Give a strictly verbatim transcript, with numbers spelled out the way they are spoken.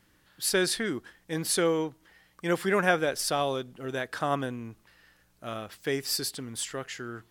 Says who? And so, you know, if we don't have that solid or that common uh, faith system and structure